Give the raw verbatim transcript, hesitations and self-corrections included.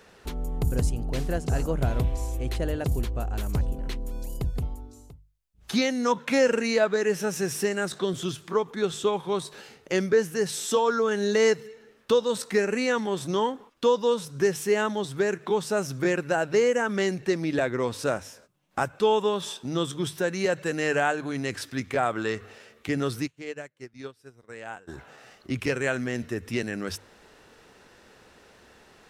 Pero si encuentras algo raro, échale la culpa a la máquina. ¿Quién no querría ver esas escenas con sus propios ojos en vez de solo en L E D? Todos querríamos, ¿no? Todos deseamos ver cosas verdaderamente milagrosas. A todos nos gustaría tener algo inexplicable que nos dijera que Dios es real y que realmente tiene nuestra